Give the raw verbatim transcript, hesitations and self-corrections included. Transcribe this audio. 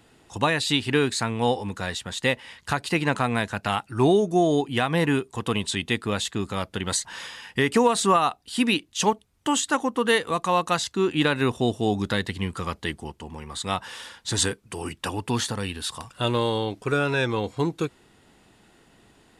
小林博之さんをお迎えしまして、画期的な考え方、老後をやめることについて詳しく伺っております。えー、今日明日は日々ちょっとしたことで若々しくいられる方法を具体的に伺っていこうと思いますが、先生、どういったことをしたらいいですか？あのこれはね、もう本当